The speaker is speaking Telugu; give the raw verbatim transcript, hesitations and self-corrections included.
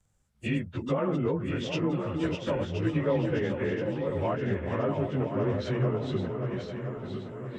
ఈ దుకాణంలో రెస్టారెంట్ ఎంత మురికిగా ఉంటాయంటే వాటిని వాడాల్సి వచ్చినప్పుడు